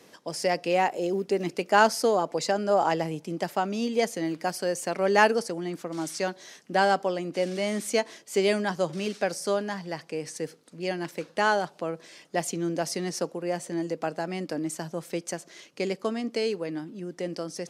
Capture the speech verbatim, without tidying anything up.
O sea que eh, U T E en este caso apoyando a las distintas familias, en el caso de Cerro Largo, según la información dada por la Intendencia, serían unas dos mil personas las que se vieron afectadas por las inundaciones ocurridas en el departamento en esas dos fechas que les comenté y bueno, y U T E entonces